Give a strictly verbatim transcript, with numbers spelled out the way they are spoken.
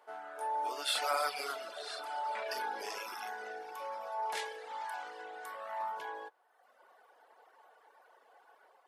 for the silence in me.